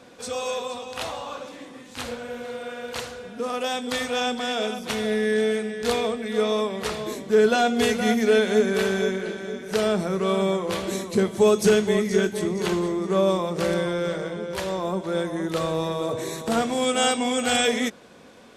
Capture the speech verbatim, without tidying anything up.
تو دارم میرم از این دنیا، دلم میگیره زهرا که فاطمیه تو راه بابلا همون همونه